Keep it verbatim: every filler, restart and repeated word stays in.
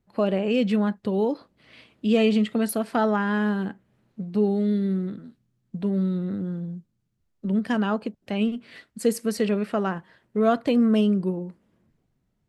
Coreia de um ator. E aí a gente começou a falar de um, de um, de um canal que tem, não sei se você já ouviu falar, Rotten Mango.